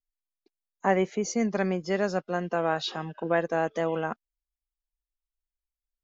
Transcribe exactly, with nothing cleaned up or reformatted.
Edifici entre mitgeres de planta baixa, amb coberta de teula.